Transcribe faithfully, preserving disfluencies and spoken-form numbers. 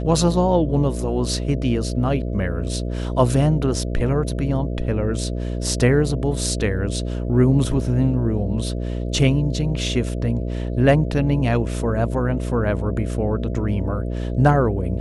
Was it all one of those hideous nightmares of endless pillars beyond pillars, stairs above stairs, rooms within rooms, changing, shifting, lengthening out forever and forever before the dreamer, narrowing,